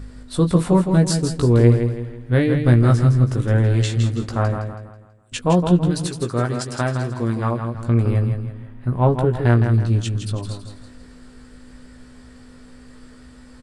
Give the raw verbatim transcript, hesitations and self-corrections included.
So the fortnight slipped away, varied by nothing but the variation of the tide, which altered Mister Bugatti's timing of going out and coming in, and altered handling engagements also.